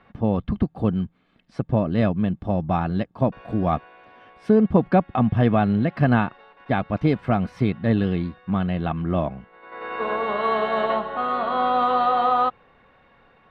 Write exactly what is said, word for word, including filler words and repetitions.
พ่อทุกๆคนเฉพาะแล้วแม่นพ่อบ้านและครอบครัวเชิญพบกับอำไพวันและคณะจากประเทศฝรั่งเศสได้เลยมาในลำลอง